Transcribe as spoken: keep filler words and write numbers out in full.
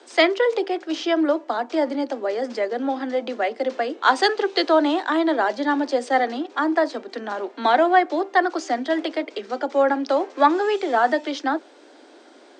Central ticket విషయంలో party అధినేత YS Jaganmohan Reddy వైఖరిపై అసంతృప్తితోనే ఆయన రాజీనామా చేశారని అంతా చెబుతున్నారు. మరోవైపు తనకు సెంట్రల్ టికెట్ ఇవ్వకపోవడంతో వంగవీటి రాధాకృష్ణ